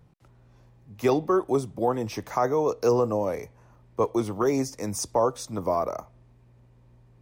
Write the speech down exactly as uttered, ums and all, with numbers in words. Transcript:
Gilbert was born in Chicago, Illinois, but was raised in Sparks, Nevada.